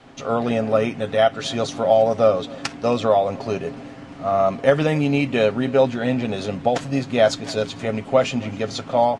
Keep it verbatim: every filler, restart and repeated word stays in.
early and late, and adapter seals for all of those. Those are all included. Um, everything you need to rebuild your engine is in both of these gasket sets. If you have any questions, you can give us a call.